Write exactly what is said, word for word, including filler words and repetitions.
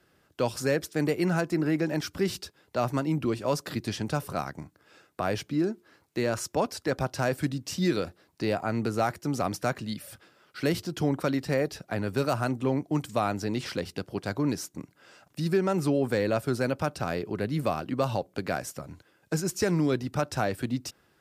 Doch selbst wenn der Inhalt den Regeln entspricht, darf man ihn durchaus kritisch hinterfragen. Beispiel: der Spot der Partei für die Tiere, der an besagtem Samstag lief. Schlechte Tonqualität, eine wirre Handlung und wahnsinnig schlechte Protagonisten. Wie will man so Wähler für seine Partei oder die Wahl überhaupt begeistern? Es ist ja nur die Partei für die Tiere.